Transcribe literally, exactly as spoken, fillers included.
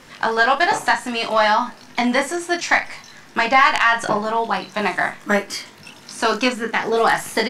a little bit of sesame oil, and this is the trick. My dad adds a little white vinegar. Right. So it gives it that little acidity.